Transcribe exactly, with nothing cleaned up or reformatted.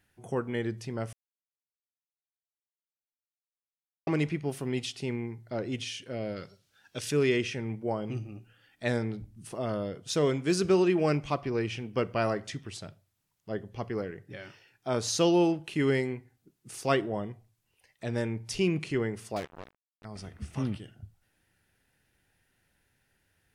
coordinated team effort. How many people from each team, uh, each uh, affiliation won, mm-hmm. and uh, so Invisibility won population, but by like two percent, like popularity. Yeah. Uh, solo queuing, Flight won, and then team queuing, Flight won. I was like, fuck mm. yeah.